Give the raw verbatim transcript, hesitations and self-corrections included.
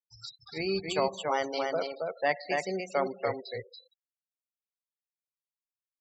Reach of my neighbor, practicing from trumpet.